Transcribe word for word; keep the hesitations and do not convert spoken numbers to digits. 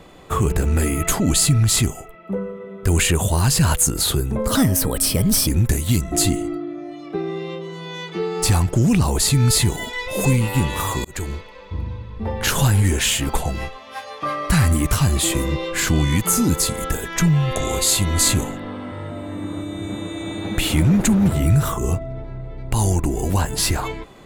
刻的每处星宿，都是华夏子孙探索前行的印记。将古老星宿辉映河中，穿越时空，带你探寻属于自己的中国星宿。瓶中银河，包罗万象。